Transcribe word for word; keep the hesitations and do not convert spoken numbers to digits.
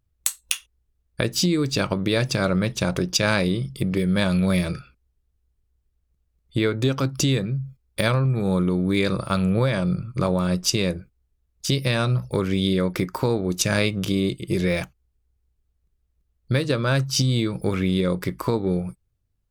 Aci ocako biacara me cato cai i dwe me angwen. I odiko tyen en onwongo luwil angwen lawang acel ci en oryeyo kikopo cai gi i rek. Meja me aci oryeyo kikopo